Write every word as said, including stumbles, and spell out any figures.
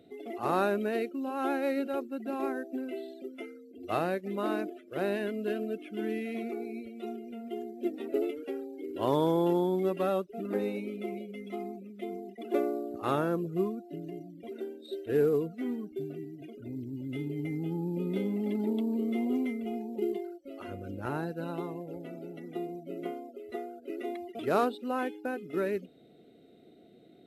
I make light of the darkness like my friend in the tree. Long about three, I'm hooting, still hooting. Ooh, I'm a night owl, just like that great